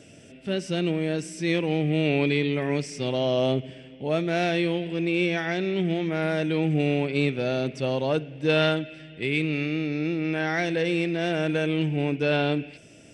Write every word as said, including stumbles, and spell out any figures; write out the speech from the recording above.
فسنيسره للعسرى وما يغني عنه ماله إذا تردى إن علينا للهدى